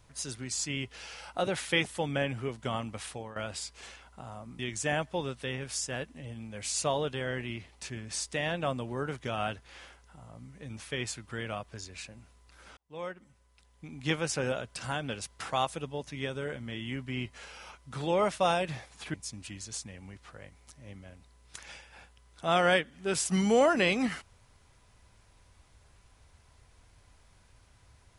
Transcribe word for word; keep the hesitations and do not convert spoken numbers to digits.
As we see other faithful men who have gone before us, um, the example that they have set in their solidarity to stand on the Word of God um, in the face of great opposition. Lord, give us a, a time that is profitable together, and may you be glorified through it. In Jesus' name we pray. Amen. All right, this morning